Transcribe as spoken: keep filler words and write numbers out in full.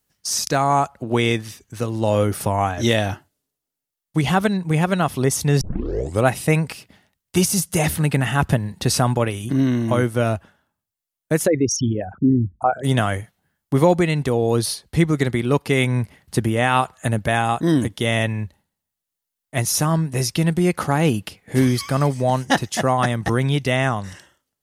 start with the low five. Yeah. We haven't we have enough listeners that I think this is definitely going to happen to somebody mm. over, let's say this year. Mm. Uh, you know, we've all been indoors. People are going to be looking to be out and about mm. again. And some, there's going to be a Craig who's going to want to try and bring you down.